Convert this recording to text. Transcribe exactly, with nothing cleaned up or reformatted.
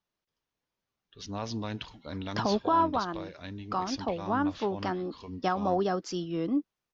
土瓜灣港桃灣附近有無幼稚園？